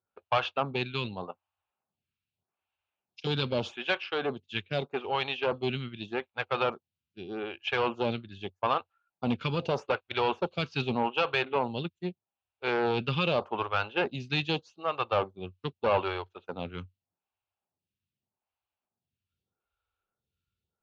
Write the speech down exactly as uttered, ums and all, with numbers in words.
Baştan belli olmalı. Şöyle başlayacak, şöyle bitecek. Herkes oynayacağı bölümü bilecek. Ne kadar e, şey olacağını bilecek falan. Hani kabataslak bile olsa kaç sezon olacağı belli olmalı ki e, daha rahat olur bence. İzleyici açısından da daha güzel olur. Çok dağılıyor yoksa senaryo.